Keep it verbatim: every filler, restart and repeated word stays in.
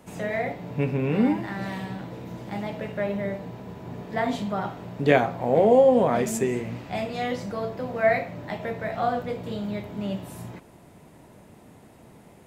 sir. Mm-hmm. and, uh, and I prepare her lunchbox. Yeah. Oh, I and, see. And yours go to work. I prepare all everything your needs.